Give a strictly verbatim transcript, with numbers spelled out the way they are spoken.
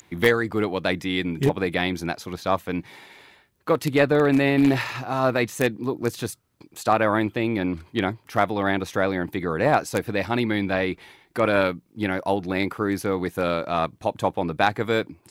very good at what they did and the yep. top of their games and that sort of stuff, and got together, and then uh, they said, look, let's just start our own thing and, you know, travel around Australia and figure it out. So for their honeymoon, they got a, you know, old Land Cruiser with a, a pop top on the back of it,